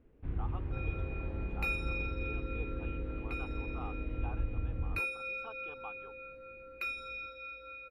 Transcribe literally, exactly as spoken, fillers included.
ગ્રાહક કહે છે, જ્યારે તમે તે અંગે કંઈ કરવાના નહોતા ત્યારે તમે મારો પ્રતિસાદ કેમ માંગ્યો?